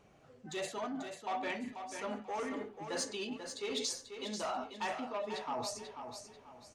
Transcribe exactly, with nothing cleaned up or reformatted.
Jason opened some old dusty chests in the attic of his house.